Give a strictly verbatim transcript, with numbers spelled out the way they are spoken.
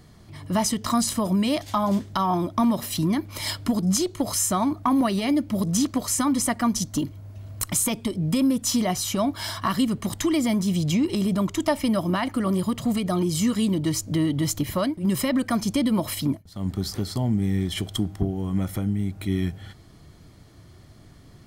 va se transformer en, en, en morphine pour dix pour cent, en moyenne pour dix pour cent de sa quantité. Cette déméthylation arrive pour tous les individus et il est donc tout à fait normal que l'on ait retrouvé dans les urines de, de, de Stéphane une faible quantité de morphine. C'est un peu stressant, mais surtout pour ma famille qui est